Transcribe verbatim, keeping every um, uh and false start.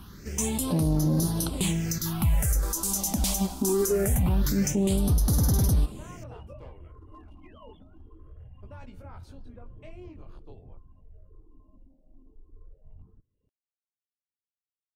Vandaar die vraag, zult u dan eeuwig tollen?